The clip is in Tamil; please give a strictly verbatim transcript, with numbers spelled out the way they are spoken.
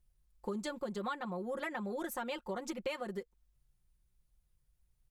கொஞ்சம் கொஞ்சமா நம்ம ஊர்ல நம்ம ஊரு சமையல் குறைஞ்சுகிட்டே வருது.